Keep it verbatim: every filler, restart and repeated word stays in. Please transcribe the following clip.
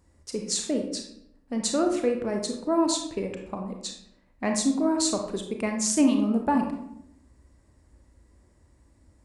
to his feet, then two or three blades of grass appeared upon it, and some grasshoppers began singing on the bank.